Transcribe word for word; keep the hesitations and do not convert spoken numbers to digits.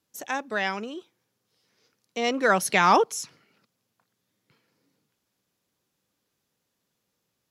A brownie and Girl Scouts.